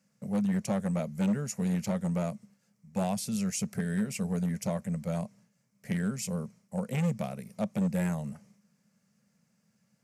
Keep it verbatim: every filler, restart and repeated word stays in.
whether you're talking about vendors, whether you're talking about bosses or superiors, or whether you're talking about peers or, or anybody up and down